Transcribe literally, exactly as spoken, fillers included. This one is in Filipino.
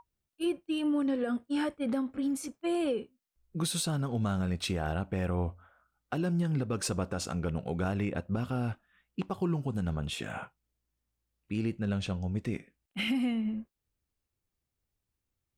Eh di mo na lang ihatid ang prinsipe. Gusto sanang umangal ni Chiara pero alam niyang labag sa batas ang ganong ugali at baka ipakulong ko na naman siya. Pilit na lang siyang ngumiti.